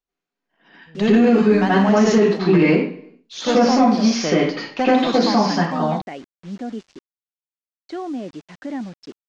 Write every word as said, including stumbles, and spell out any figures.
deux rue Mademoiselle Poulet, soixante-dix-sept quatre cent cinquante.